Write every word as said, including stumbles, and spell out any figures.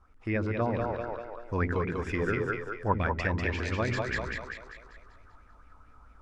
He has a dollar. Will he go to the theater or buy ten dishes of ice cream?